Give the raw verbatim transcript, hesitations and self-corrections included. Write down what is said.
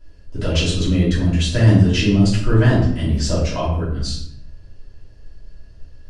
The Duchess was made to understand that she must prevent any such awkwardness.